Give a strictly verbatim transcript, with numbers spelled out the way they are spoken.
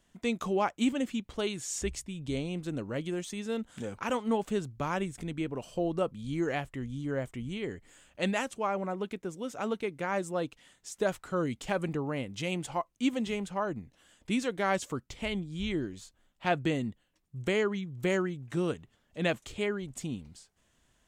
I think Kawhi, even if he plays sixty games in the regular season, yeah. I don't know if his body's going to be able to hold up year after year after year. And that's why when I look at this list, I look at guys like Steph Curry, Kevin Durant, James, Har- even James Harden. These are guys for ten years have been very, very good and have carried teams.